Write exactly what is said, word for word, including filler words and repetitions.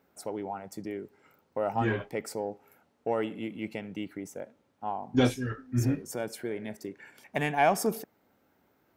That's what we wanted to do, or a hundred yeah. pixel, or you, you can decrease it. Um, that's right. Mm-hmm. so, so that's really nifty. And then I also think